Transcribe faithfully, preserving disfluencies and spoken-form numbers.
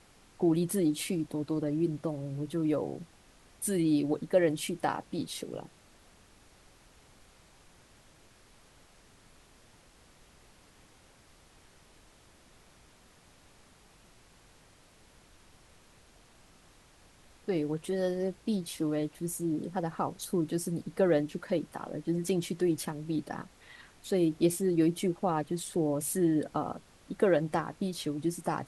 鼓励自己去多多的运动，我就有自己我一个人去打壁球了。对，我觉得壁球诶，就是它的好处就是你一个人就可以打了，就是进去对墙壁打。所以也是有一句话就说是呃，一个人打壁球就是打